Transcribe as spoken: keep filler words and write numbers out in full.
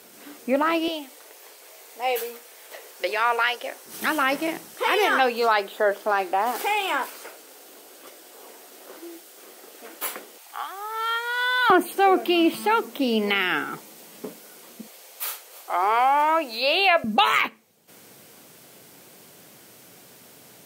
You like it? Maybe. Do y'all like it? I like it. Pants. I didn't know you like shirts like that. Pants. Oh, Silky, Silky now. Oh, yeah, boy.